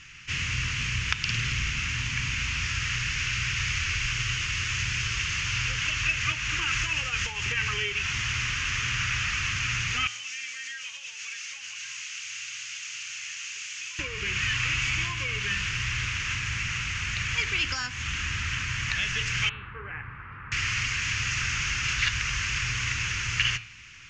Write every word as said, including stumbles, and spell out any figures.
As it's coming for that.